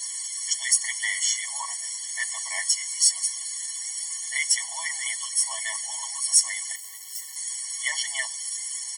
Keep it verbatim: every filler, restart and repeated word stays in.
что истребляющие вороны – это братья и сестры. Эти воины идут, сломя голову за своим предводителем. Я же не...